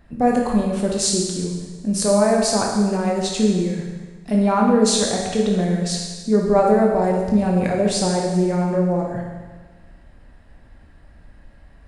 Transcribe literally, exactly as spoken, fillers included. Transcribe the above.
by the Queen for to seek you, and so I have sought you nigh this two year. And yonder is Sir Ector de Maris, your brother abideth me on the other side of the yonder water.